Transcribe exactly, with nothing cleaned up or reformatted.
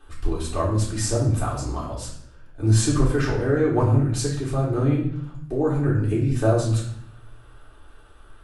The blue star must be seven thousand miles, and the superficial area one hundred sixty-five million four hundred eighty thousand